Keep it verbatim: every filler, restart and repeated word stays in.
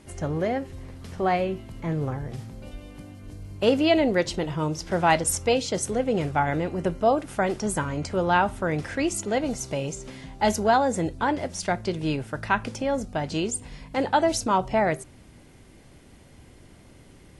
to live, play, and learn. Avian Enrichment Homes provide a spacious living environment with a bowed front design to allow for increased living space as well as an unobstructed view for cockatiels, budgies, and other small parrots.